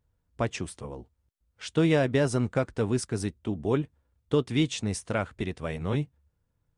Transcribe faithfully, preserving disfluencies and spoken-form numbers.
почувствовал, что я обязан как-то высказать ту боль, тот вечный страх перед войной,